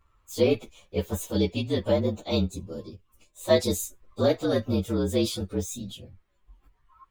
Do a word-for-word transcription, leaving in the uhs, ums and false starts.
treat a phospholipid-dependent antibody, such as platelet neutralization procedure.